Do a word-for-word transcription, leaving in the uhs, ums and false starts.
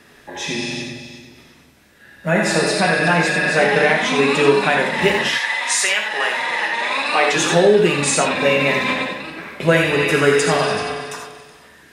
two. Right? So it's kind of nice because I could actually do a kind of pitch sampling by just holding something and playing with delay time.